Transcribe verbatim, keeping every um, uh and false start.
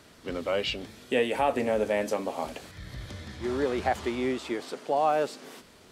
innovation. Yeah, you hardly know the van's on behind. You really have to use your suppliers